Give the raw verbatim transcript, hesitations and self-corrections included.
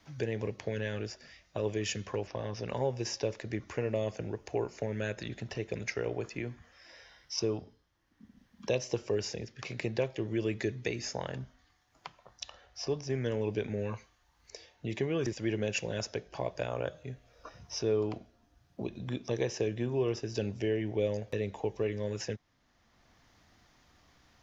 been able to point out is elevation profiles, and all of this stuff could be printed off in report format that you can take on the trail with you. So that's the first thing, is we can conduct a really good baseline. So let's zoom in a little bit more. You can really see the three-dimensional aspect pop out at you. So like I said, Google Earth has done very well at incorporating all this information.